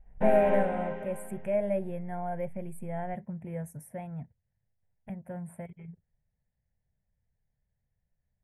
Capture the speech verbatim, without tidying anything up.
pero que sí que le llenó de felicidad haber cumplido su sueño. Entonces,